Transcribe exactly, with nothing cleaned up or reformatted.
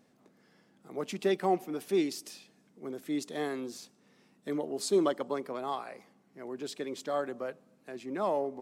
Um, what you take home from the feast, when the feast ends, in what will seem like a blink of an eye. You know, we're just getting started, but as you know,